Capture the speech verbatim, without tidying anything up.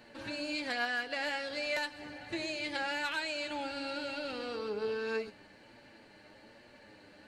فيها لاغية فيها عين